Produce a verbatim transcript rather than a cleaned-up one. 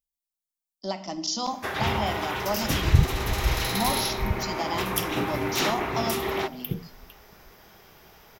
La cançó va rebre bona crítica, molts considerant un bon so electrònic.